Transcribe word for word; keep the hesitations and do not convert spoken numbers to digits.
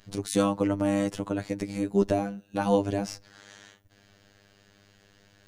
instrucción, con los maestros, con la gente que ejecuta las obras.